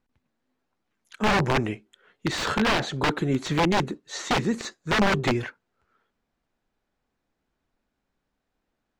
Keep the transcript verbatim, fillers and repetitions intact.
Aṛabbu-nni yessexlaɛ seg wakken yettbin-d s tidet d amuddir.